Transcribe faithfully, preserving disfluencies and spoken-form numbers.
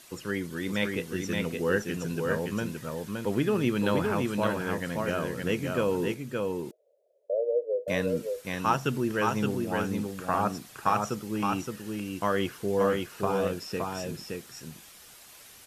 three remake it is in the work, it's in development, development. But we don't even know how far they're gonna go. They could go, they could go, and and possibly Resident Evil One, possibly possibly R E four, R E five, six, and